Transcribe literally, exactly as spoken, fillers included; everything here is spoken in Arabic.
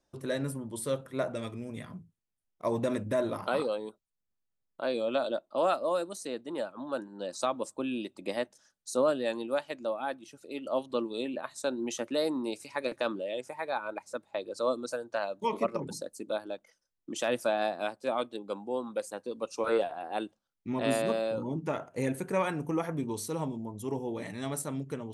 تلاقي الناس بتبص لك، لا ده مجنون يا عم، او ده متدلع. ايوه ايوه ايوه. لا لا، هو هو بص، هي الدنيا عموما صعبه في كل الاتجاهات. سواء يعني الواحد لو قاعد يشوف ايه الافضل وايه الاحسن، مش هتلاقي ان في حاجه كامله، يعني في حاجه على حساب حاجه. سواء مثلا انت هو اكيد بتتغرب طبعا. بس هتسيب اهلك، مش عارف ه- هتقعد جنبهم بس هتقبض شويه اقل. ما بالظبط، ما آه. هو انت، هي الفكره بقى ان كل واحد بيبص لها من منظوره هو. يعني انا مثلا ممكن ابص